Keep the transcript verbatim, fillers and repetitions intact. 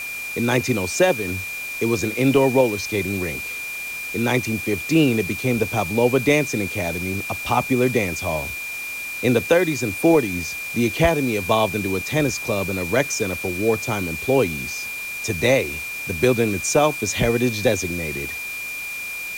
In nineteen oh seven, it was an indoor roller skating rink. In nineteen fifteen, it became the Pavlova Dancing Academy, a popular dance hall. In the thirties and forties, the academy evolved into a tennis club and a rec center for wartime employees. Today, the building itself is heritage designated.